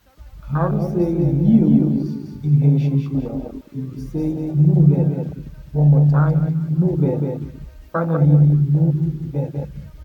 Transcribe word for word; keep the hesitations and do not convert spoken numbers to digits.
How to say news in Haitian Creole? You will say nouvelle. One more time, nouvelle. Finally, nouvelle.